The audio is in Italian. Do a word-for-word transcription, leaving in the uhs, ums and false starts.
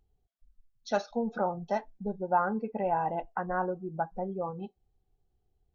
Ciascun fronte doveva anche creare analoghi battaglioni